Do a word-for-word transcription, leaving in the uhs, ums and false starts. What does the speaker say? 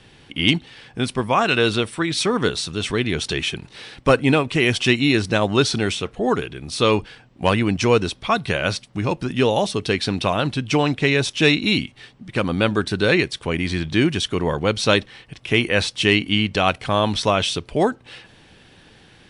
and it's provided as a free service of this radio station. But, you know, K S J E is now listener-supported, and so while you enjoy this podcast, we hope that you'll also take some time to join K S J E. Become a member today. It's quite easy to do. Just go to our website at ksje.com slash support.